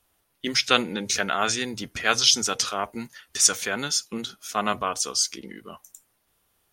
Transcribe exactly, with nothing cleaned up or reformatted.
Ihm standen in Kleinasien die persischen Satrapen Tissaphernes und Pharnabazos gegenüber.